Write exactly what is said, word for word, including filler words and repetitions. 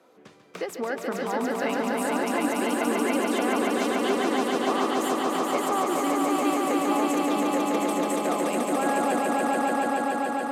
This work from home is